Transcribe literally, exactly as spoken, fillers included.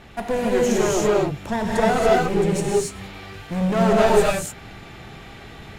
happy, you're so pumped up, and you just, you know that's